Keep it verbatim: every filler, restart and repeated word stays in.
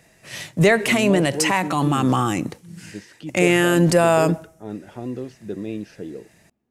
there came an attack on my mind. And uh,